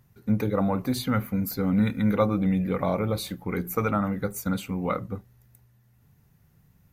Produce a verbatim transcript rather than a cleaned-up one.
Integra moltissime funzioni in grado di migliorare la sicurezza della navigazione sul web.